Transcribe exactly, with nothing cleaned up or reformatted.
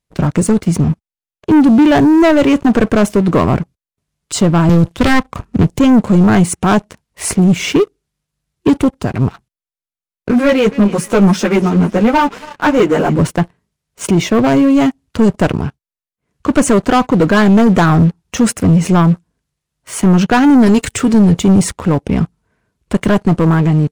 otroke z avtizmom. In dobila neverjetno preprost odgovor. Če vaju otrok, medtem ko ima izpad, sliši, je to trma. Verjetno bo s trmo še vedno nadaljeval, a vedela boste. Slišal vaju je, to je trma. Ko pa se otroku dogaja meltdown, čustveni zlom, se možgani na nek čuden način izklopijo. Takrat ne pomaga nič.